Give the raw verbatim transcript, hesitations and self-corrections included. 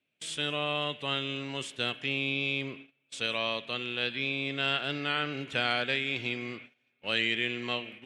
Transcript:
الصراط المستقيم صراط الذين أنعمت عليهم غير المغضوب